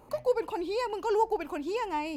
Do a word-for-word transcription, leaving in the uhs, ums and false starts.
ก็กูเป็นคนเหี้ยมึงก็รู้ว่ากูเป็นคนเหี้ยไง